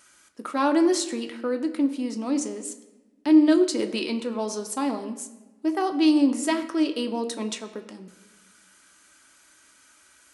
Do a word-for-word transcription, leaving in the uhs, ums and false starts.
The crowd in the street heard the confused noises and noted the intervals of silence without being exactly able to interpret them.